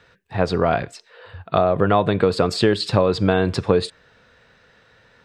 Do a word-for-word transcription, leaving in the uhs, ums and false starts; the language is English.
has arrived. Uh, Renaud then goes downstairs to tell his men to place